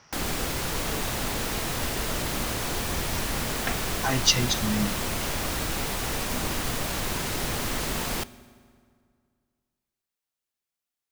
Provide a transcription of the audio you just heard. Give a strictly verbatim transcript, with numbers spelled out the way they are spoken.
I changed my name.